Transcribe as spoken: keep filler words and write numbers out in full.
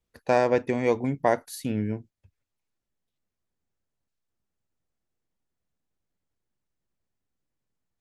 tá, vai ter um- algum impacto sim, viu?